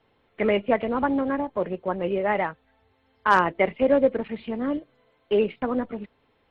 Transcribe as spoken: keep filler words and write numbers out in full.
que me decía que no abandonara porque cuando llegara a tercero de profesional, eh, estaba una profesora